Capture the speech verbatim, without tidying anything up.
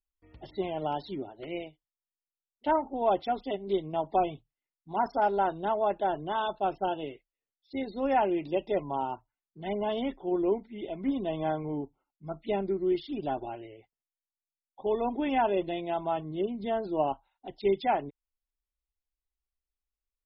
အစဉ်အလာရှိပါတယ်။ ၁၉၆၂ နောက်ပိုင်း မဆလ၊ နဝတ၊ နအဖ စတဲ့ စစ်အစိုးရတွေလက်ထက်မှာ နိုင်ငံရေးခိုလှုံပြီး အမိနိုင်ငံကို မပြန်သူတွေ ရှိလာပါတယ်။ ခိုလှုံခွင့်ရတဲ့နိုင်ငံမှာ ငြိမ်းချမ်းစွာ အခြေချ